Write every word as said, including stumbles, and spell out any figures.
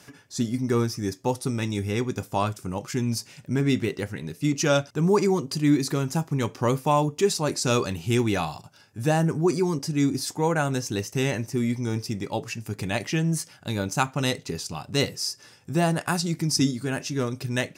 So you can go and see this bottom menu here with the five different options. It may be a bit different in the future. Then what you want to do is go and tap on your profile just like so, and here we are. Then what you want to do is scroll down this list here until you can go and see the option for connections and go and tap on it just like this. Then as you can see, you can actually go and connect